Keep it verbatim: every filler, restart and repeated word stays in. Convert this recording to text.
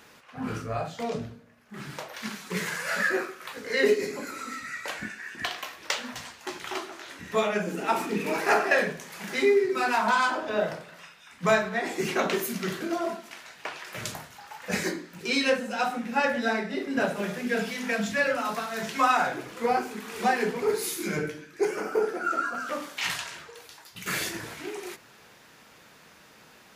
Das war's schon. Boah, das ist abgefallen. Meine Haare. Mein Make-up ist bekloppt. Ih, das ist affenkalt. Wie lange geht denn das noch? Ich denke, das geht ganz schnell und auf einmal. Du hast meine Brüste.